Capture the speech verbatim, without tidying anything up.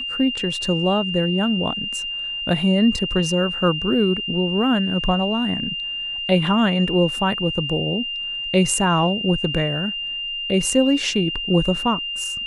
creatures to love their young ones. A hen, to preserve her brood, will run upon a lion. A hind will fight with a bull, a sow with a bear, a silly sheep with a fox.